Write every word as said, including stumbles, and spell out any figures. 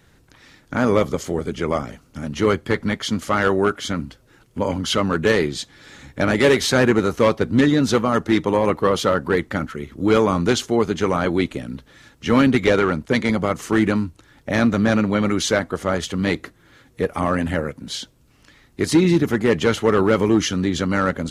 I love the fourth of July. I enjoy picnics and fireworks and long summer days. And I get excited with the thought that millions of our people all across our great country will, on this fourth of July weekend, join together in thinking about freedom and the men and women who sacrificed to make it our inheritance. It's easy to forget just what a revolution these Americans